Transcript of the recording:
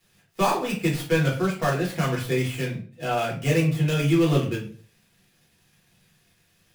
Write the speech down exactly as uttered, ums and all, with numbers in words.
Thought we could spend the first part of this conversation uh, getting to know you a little bit